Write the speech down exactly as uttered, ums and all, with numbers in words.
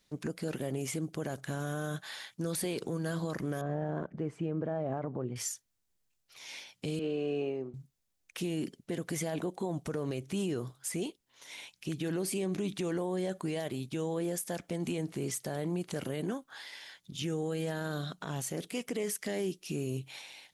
ejemplo, que organicen por acá, no sé, una jornada de siembra de árboles, eh, que, pero que sea algo comprometido, ¿sí? Que yo lo siembro y yo lo voy a cuidar y yo voy a estar pendiente, está en mi terreno, yo voy a, a hacer que crezca y que